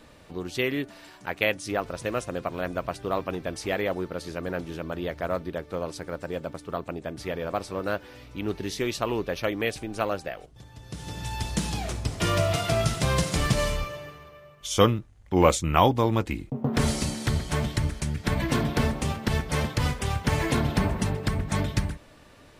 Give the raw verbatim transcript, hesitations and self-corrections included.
d'Urgell. Aquests i altres temes, també parlarem de pastoral penitenciària, avui precisament amb Josep Maria Carot, director del Secretariat de Pastoral Penitenciària de Barcelona, i nutrició i salut. Això i més fins a les deu. Són les nou del matí.